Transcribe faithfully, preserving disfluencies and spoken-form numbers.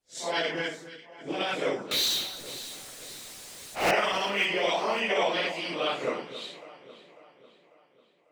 Side with leftovers. I don't know how many of y'all, how many of y'all like to eat leftovers?